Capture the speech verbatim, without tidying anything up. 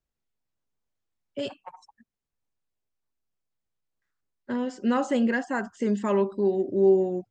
E- Nossa, nossa, é engraçado que você me falou que o, o